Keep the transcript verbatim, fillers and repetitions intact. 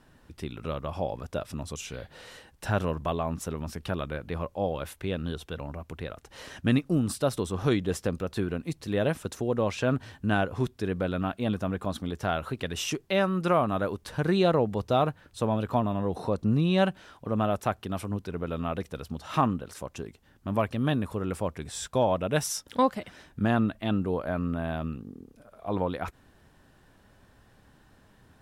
till Röda havet där för någon sorts terrorbalans eller vad man ska kalla det. Det har A F P, nyhetsbyrån, rapporterat. Men i onsdags då så höjdes temperaturen ytterligare för två dagar sedan när Houthi-rebellerna enligt amerikansk militär skickade tjugoett drönare och tre robotar som amerikanerna då sköt ner, och de här attackerna från Houthi-rebellerna riktades mot handelsfartyg. Men varken människor eller fartyg skadades. Okay. Men ändå en eh, allvarlig attack.